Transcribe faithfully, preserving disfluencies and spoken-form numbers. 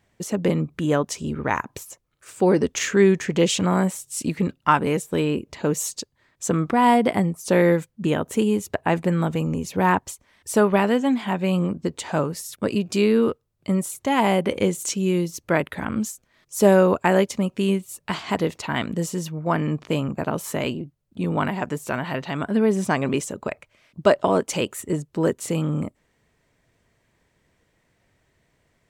have been B L T wraps. For the true traditionalists, you can obviously toast some bread and serve B L Ts, but I've been loving these wraps. So rather than having the toast, what you do instead is to use breadcrumbs. So I like to make these ahead of time. This is one thing that I'll say. You, you want to have this done ahead of time. Otherwise, it's not going to be so quick. But all it takes is blitzing